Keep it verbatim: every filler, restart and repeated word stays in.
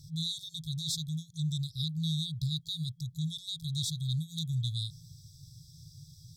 ಮೇಲಿನ ಪ್ರದೇಶಗಳು ಇಂದಿನ ಆಗ್ನೇಯ ಢಾಕಾ ಮತ್ತು ಕುಮಿಲ್ಲಾ ಪ್ರದೇಶಗಳನ್ನು ಒಳಗೊಂಡಿವೆ.